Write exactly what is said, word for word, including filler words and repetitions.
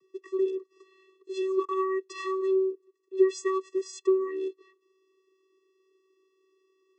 Basically, you are telling yourself the story.